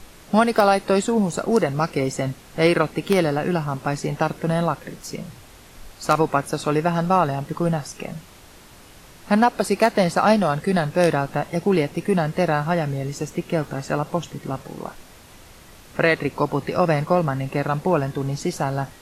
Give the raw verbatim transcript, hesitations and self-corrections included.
Monika laittoi suuhunsa uuden makeisen ja irrotti kielellä ylähampaisiin tarttuneen lakritsiin. Savupatsas oli vähän vaaleampi kuin äsken. Hän nappasi käteensä ainoan kynän pöydältä ja kuljetti kynän terää hajamielisesti keltaisella postitlapulla. Fredrik koputti oveen kolmannen kerran puolen tunnin sisällä